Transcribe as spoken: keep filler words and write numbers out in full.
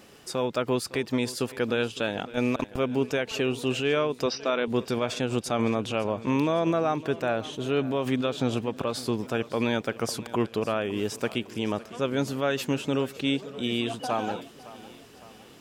Są taką skate miejscówkę do jeżdżenia. Nowe buty jak się już zużyją, to stare buty właśnie rzucamy na drzewo. No na lampy też, żeby było widoczne, że po prostu tutaj panuje taka subkultura i jest taki klimat. Zawiązywaliśmy sznurówki i rzucamy.